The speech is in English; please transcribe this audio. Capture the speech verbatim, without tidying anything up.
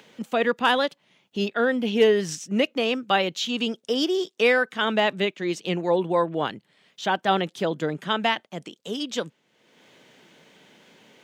fighter pilot. He earned his nickname by achieving eighty air combat victories in World War One. Shot down and killed during combat at the age of